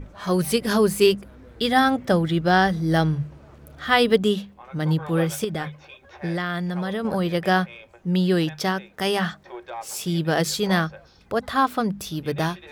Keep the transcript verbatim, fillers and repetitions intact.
ꯍꯧꯖꯤꯛ ꯍꯧꯖꯤꯛ ꯏꯔꯥꯡ ꯇꯧꯔꯤꯕ ꯂꯝ ꯍꯥꯏꯕꯗꯤ ꯃꯅꯤꯄꯨꯔ ꯑꯁꯤꯗ ꯂꯥꯟꯅ ꯃꯔꯝ ꯑꯣꯏꯔꯒ ꯃꯤꯑꯣꯏ ꯆꯥ ꯀꯌꯥ ꯁꯤꯕ ꯑꯁꯤꯅ ꯄꯣꯊꯥꯐꯝ ꯊꯤꯕꯗ